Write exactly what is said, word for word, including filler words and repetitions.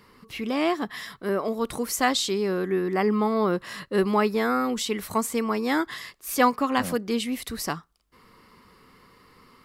populaire. Euh, on retrouve ça chez euh, le, l'allemand euh, euh, moyen ou chez le français moyen. C'est encore la ouais. faute des Juifs, tout ça.